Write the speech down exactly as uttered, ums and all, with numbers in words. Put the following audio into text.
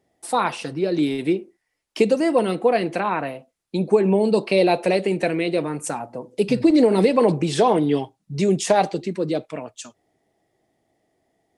fascia di allievi che dovevano ancora entrare in quel mondo che è l'atleta intermedio avanzato e che quindi non avevano bisogno di un certo tipo di approccio.